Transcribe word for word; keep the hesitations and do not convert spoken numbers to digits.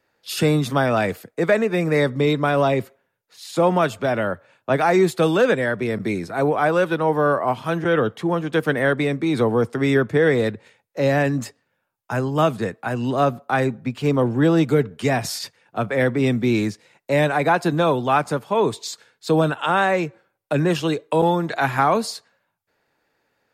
changed my life. If anything, they have made my life so much better. Like, I used to live in Airbnbs. I, I lived in over one hundred or two hundred different Airbnbs over a three-year period, and I loved it. I loved, I became a really good guest of Airbnbs, and I got to know lots of hosts. So when I initially owned a house,